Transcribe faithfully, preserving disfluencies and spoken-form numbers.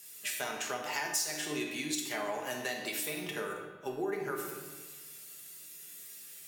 found Trump had sexually abused Carol and then defamed her, awarding her